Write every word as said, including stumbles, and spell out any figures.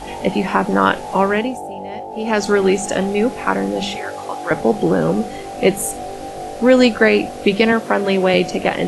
If you have not already seen it, he has released a new pattern this year called Ripple Bloom. It's really great, beginner-friendly way to get into